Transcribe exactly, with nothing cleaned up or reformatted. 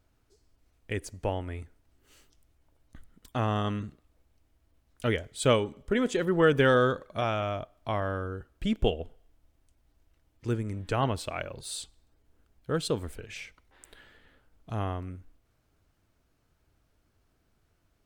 It's balmy. Um, oh yeah. So pretty much everywhere there uh, are people living in domiciles, there are silverfish. Um,